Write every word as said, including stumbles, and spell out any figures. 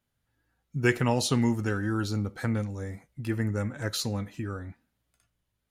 They can also move their ears independently, giving them excellent hearing.